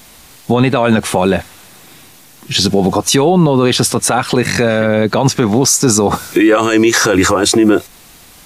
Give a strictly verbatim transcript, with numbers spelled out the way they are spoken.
die nicht allen gefallen. Ist das eine Provokation oder ist das tatsächlich äh, ganz bewusst so? Ja, hey Michael, ich weiss nicht mehr,